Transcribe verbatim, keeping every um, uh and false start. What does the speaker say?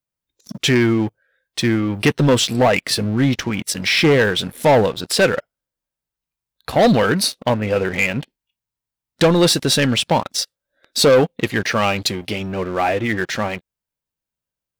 to to get the most likes and retweets and shares and follows, et cetera. Calm words, on the other hand, don't elicit the same response. So, if you're trying to gain notoriety or you're trying